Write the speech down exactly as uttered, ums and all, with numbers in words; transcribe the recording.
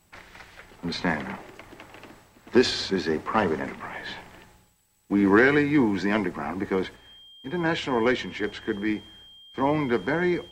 Understand now. This is a private enterprise. We rarely use the underground because international relationships could be thrown to very